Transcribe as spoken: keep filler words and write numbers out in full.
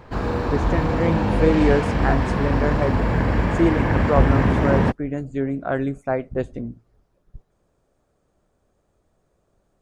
Piston ring failures and cylinder head sealing problems were experienced during early flight testing.